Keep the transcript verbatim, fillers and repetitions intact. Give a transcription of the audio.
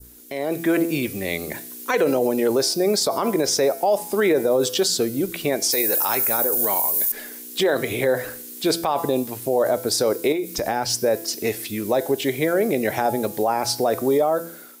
and good evening. I don't know when you're listening, so I'm gonna say all three of those just so you can't say that I got it wrong. Jeremy here, just popping in before episode eight to ask that if you like what you're hearing and you're having a blast like we are,